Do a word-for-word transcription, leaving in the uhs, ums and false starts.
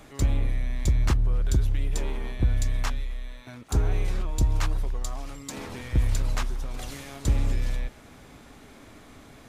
But it's be hating, and I ain't know, fuck around and make it. Can't wait to tell me I made it.